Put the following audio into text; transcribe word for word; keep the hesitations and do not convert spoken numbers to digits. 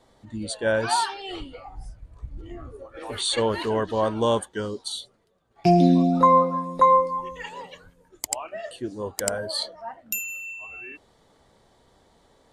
These guys are so adorable. I love goats. Cute little guys.